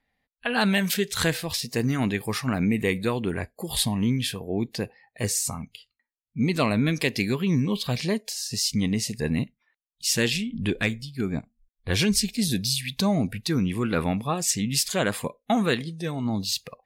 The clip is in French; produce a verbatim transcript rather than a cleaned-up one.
Elle a même fait très fort cette année en décrochant la médaille d'or de la course en ligne sur route S cinq. Mais dans la même catégorie, une autre athlète s'est signalée cette année. Il s'agit de Heidi Gauguin. La jeune cycliste de dix-huit ans, amputée au niveau de l'avant-bras, s'est illustrée à la fois en valide et en handisport.